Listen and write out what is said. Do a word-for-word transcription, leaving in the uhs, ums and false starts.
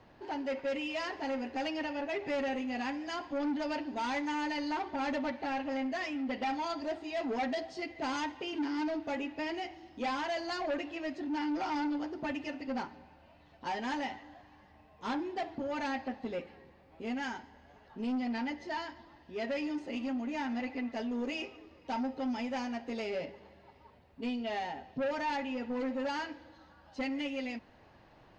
தந்தை பெரியார், தலைவர் கலைஞர் அவர்கள், பேரறிஞர் அண்ணா போன்றவர் வாழ்நாளெல்லாம் பாடுபட்டார்கள் என்றா இந்த டெமோகிராபியை உடைச்சு காட்டி நானும் படிப்பேன்னு யாரெல்லாம் ஒடுக்கி வச்சிருந்தாங்களோ அவங்க வந்து படிக்கிறதுக்கு தான். அதனால அந்த போராட்டத்திலே, ஏன்னா நீங்க நினைச்சா எதையும் செய்ய முடியும். அமெரிக்கன் கல்லூரி தமுக்கம் மைதானத்திலே நீங்க போராடிய பொழுதுதான் சென்னையிலே